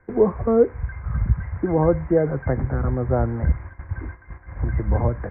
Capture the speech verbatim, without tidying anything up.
बहुत बहुत ज़्यादा तकता रमज़ान में, मुझे बहुत